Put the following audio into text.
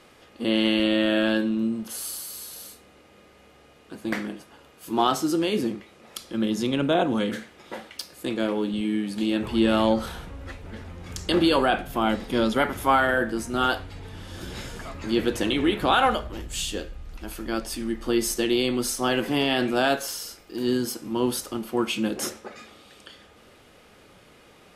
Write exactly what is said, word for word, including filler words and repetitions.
And I think I made it. FAMAS is amazing. Amazing in a bad way. I think I will use the M P L. M P L Rapid Fire, because Rapid Fire does not give it any recall. I don't know. Shit. I forgot to replace Steady Aim with Sleight of Hand. That is most unfortunate.